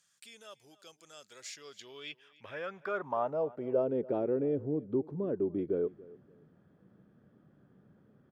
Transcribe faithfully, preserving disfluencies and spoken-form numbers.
ટર્કીના ભૂકંપના દ્રશ્યો જોઈ ભયંકર માનવ પીડાને કારણે હું દુઃખમાં ડૂબી ગયો.